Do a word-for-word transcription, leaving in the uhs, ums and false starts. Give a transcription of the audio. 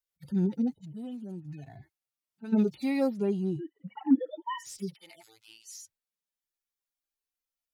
the commitment to doing things better, from the materials they use, and the stitch in every piece.